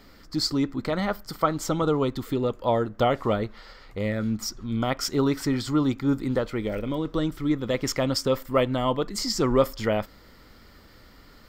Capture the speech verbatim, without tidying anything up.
to sleep, we kind of have to find some other way to fill up our Darkrai, and Max Elixir is really good in that regard. I'm only playing three, the deck is kind of stuffed right now, but this is a rough draft.